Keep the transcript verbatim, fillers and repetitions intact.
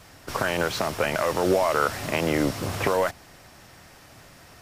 crane or something over water and you throw a